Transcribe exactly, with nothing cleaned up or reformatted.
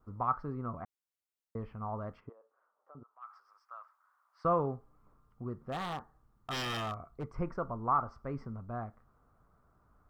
boxes, you know, fish and all that shit, tons of boxes and stuff. So with that, uh, it takes up a lot of space in the back.